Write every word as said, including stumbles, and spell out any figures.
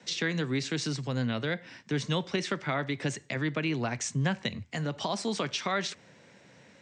sharing the resources with one another, there's no place for power because everybody lacks nothing. And the apostles are charged